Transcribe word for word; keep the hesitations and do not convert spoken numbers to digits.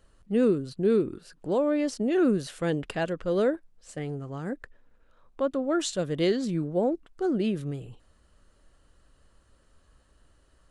"News, news, glorious news, friend Caterpillar," sang the lark. "But the worst of it is you won't believe me."